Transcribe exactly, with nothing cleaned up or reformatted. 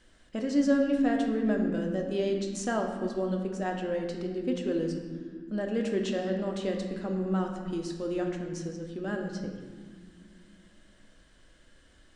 Yet it is only fair to remember that the age itself was one of exaggerated individualism, and that literature had not yet become a mouthpiece for the utterances of humanity.